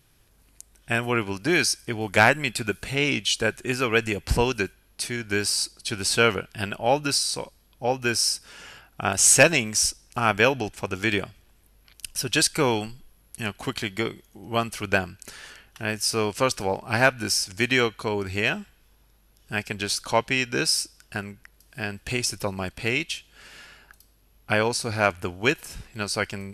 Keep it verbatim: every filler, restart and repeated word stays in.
And what it will do is it will guide me to the page that is already uploaded to this to the server, and all this all this uh, settings are available for the video. So just go, you know, quickly go run through them. Right. So first of all, I have this video code here. I can just copy this and and paste it on my page. I also have the width, you know, so I can